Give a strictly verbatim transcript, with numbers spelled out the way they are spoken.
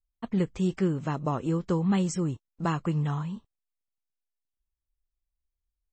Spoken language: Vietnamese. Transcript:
áp lực thi cử và bỏ yếu tố may rủi, bà Quỳnh nói.